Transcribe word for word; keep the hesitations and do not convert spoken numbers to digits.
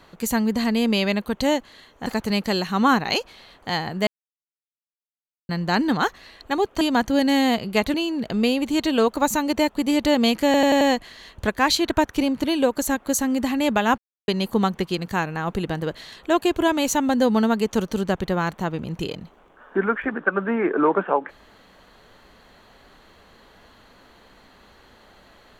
ඔකේ සංවිධානයේ මේ වෙනකොට කතනය කළා හමාරයි. දැන් දන්නවා. නමුත් මේ මතුවෙන ගැටලුන් මේ විදිහට ලෝක වසංගතයක් විදිහට මේක ප්‍රකාශයටපත් කිරීම තුළින් ලෝක සෞඛ්‍ය සංවිධානයේ බලාපොරොත්තු වෙන්නේ කුමක්ද කියන කාරණාව පිළිබඳව ලෝකේ පුරා මේ සම්බන්ධව මොන වගේ තොරතුරුද අපිට වාර්තා වෙමින් තියෙන්නේ? සිලුක්ෂි මෙතනදී ලෝක සෞඛ්‍ය